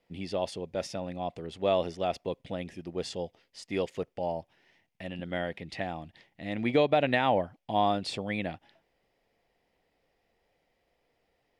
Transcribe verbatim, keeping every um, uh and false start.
And he's also a best-selling author as well. His last book, Playing Through the Whistle, Steel Football, and An American Town. And we go about an hour on Serena.